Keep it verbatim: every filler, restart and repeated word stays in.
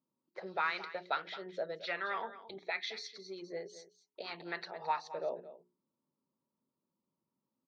combined the functions of a general, infectious diseases, and mental hospital.